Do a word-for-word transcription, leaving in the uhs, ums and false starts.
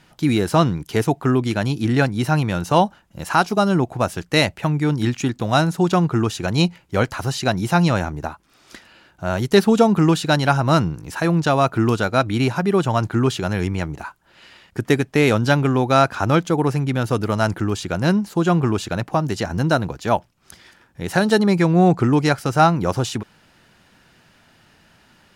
위해선 계속 근로기간이 일 년 이상이면서 사 주간을 놓고 봤을 때 평균 일주일 동안 소정 근로시간이 열다섯 시간 이상이어야 합니다. 이때 소정 근로시간이라 함은 사용자와 근로자가 미리 합의로 정한 근로시간을 의미합니다. 그때그때 연장 근로가 간헐적으로 생기면서 늘어난 근로시간은 소정 근로시간에 포함되지 않는다는 거죠. 사연자님의 경우 근로계약서상 여섯 시